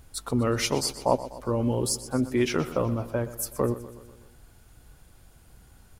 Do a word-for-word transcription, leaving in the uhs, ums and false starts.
use commercials, pop promos, and feature film effects for